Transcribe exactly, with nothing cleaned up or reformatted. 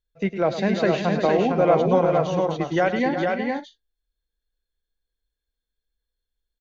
Article cent seixanta-u de les normes subsidiàries